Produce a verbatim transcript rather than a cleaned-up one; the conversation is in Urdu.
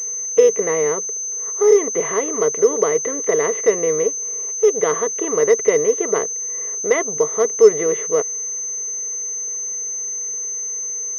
ایک نایاب اور انتہائی مطلوب آئٹم تلاش کرنے میں ایک گاہک کی مدد کرنے کے بعد میں بہت پرجوش ہوا۔